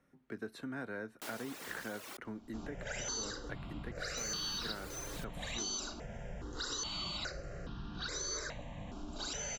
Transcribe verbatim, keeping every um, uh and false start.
Bydd y tymheredd ar ei uchaf rhwng un deg pedwar ac un deg saith gradd Celsius.